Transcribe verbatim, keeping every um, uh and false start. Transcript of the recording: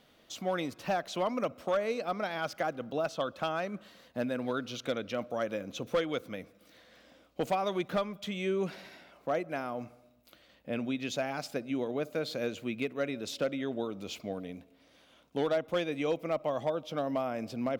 this morning's text. So I'm going to pray. I'm going to ask God to bless our time, and then we're just going to jump right in. So pray with me. Well, Father, we come to you right now, and we just ask that you are with us as we get ready to study your word this morning. Lord, I pray that you open up our hearts and our minds, and my